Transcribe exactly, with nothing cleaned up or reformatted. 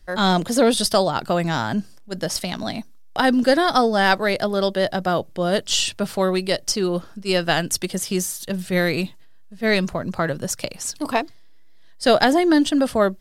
um, because there was just a lot going on with this family. I'm going to elaborate a little bit about Butch before we get to the events because he's a very, very important part of this case. Okay. So as I mentioned before,